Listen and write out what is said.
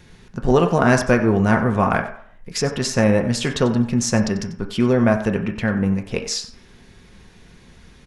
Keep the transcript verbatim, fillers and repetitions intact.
The political aspect we will not revive, except to say that Mister Tilden consented to the peculiar method of determining the case.